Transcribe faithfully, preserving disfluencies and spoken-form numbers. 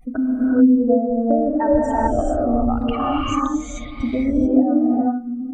to conclude the third episode of the podcast. Today, um,